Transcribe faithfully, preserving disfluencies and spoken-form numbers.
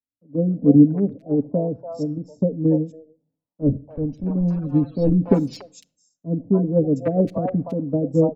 going to remove ourselves from this treadmill of continuing resolutions until we have a bipartisan budget